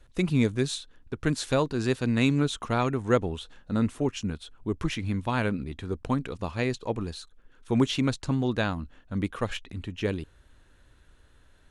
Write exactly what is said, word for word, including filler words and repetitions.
Thinking of this, the prince felt as if a nameless crowd of rebels and unfortunates were pushing him violently to the point of the highest obelisk, from which he must tumble down and be crushed into jelly.